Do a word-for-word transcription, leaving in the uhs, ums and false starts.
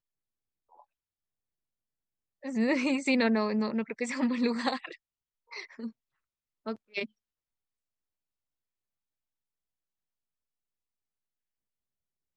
Sí, sí, no, no, no, no creo que sea un buen lugar. Ok.